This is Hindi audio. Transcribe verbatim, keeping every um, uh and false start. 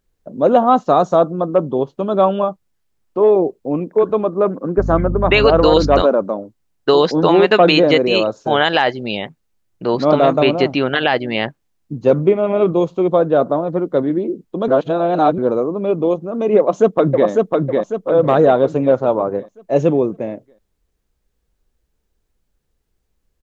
मतलब हाँ, साथ साथ मतलब दोस्तों में गाऊंगा तो उनको तो मतलब उनके सामने तो मैं देखो हर बार दोस्तों गाता रहता हूँ। तो उन- दोस्तों वो में तो पक गए हैं मेरी बेइज्जती आवाज से। होना लाजमी है। मैं दोस्तों में बताता हूँ ना, बेइज्जती होना लाजमी है। जब भी मैं मतलब दोस्तों के पास जाता हूँ या फिर कभी भी, तो मैं गाना वाना आज करता था तो मेरे दोस्त ना मेरी आवाज से पक गए, से पक गए, "अरे भाई आ गए, सिंगर साहब आ गए", ऐसे बोलते हैं।